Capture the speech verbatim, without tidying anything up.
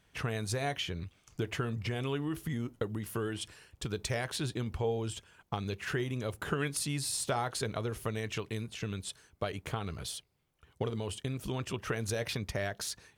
transaction, the term generally refu- uh, refers to the taxes imposed on the trading of currencies, stocks, and other financial instruments by economists. One of the most influential transaction tax